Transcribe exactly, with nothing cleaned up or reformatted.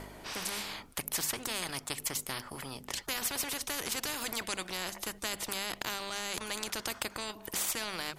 Tak co se děje na těch cestách uvnitř? Já si myslím, že, v té, že to je hodně podobně v té tmě, ale není to tak jako silné.